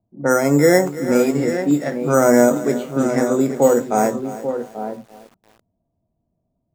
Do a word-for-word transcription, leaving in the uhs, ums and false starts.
Berengar made his seat at Verona, which he heavily fortified.